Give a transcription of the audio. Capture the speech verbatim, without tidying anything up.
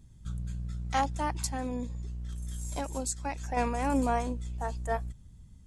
At that time it was quite clear in my own mind that the